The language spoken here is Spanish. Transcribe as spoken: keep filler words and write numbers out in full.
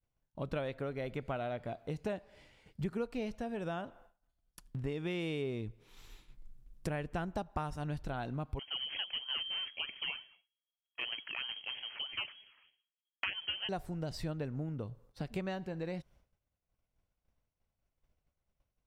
Otra vez creo que hay que parar acá. Esta, yo creo que esta verdad debe traer tanta paz a nuestra alma porque la fundación del mundo. O sea, ¿qué me da a entender esto?